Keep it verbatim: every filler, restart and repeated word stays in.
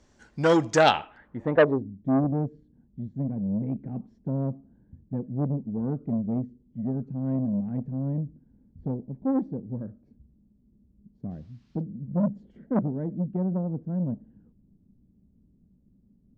No duh. You think I just do this? You think I make up stuff that wouldn't work and waste your time and my time? So, of course it works. Sorry. But that's true, right? You get it all the time. Like,